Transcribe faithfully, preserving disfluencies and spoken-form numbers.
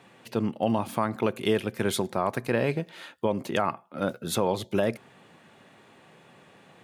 een onafhankelijk, eerlijk resultaat te krijgen. Want ja, uh, zoals blijkt,